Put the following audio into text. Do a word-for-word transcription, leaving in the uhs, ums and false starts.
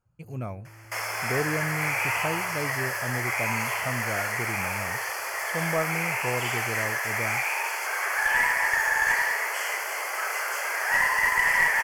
उनाव ड'रियाननि जुथाइ रायजो आमेरिकानि सानजा बोरिमायाव समबारनि हर गेजेराव एबा